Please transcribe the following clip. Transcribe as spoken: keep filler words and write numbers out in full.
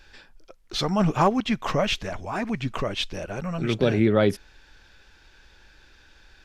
Someone who, how would you crush that? Why would you crush that? I don't understand. Look what he writes.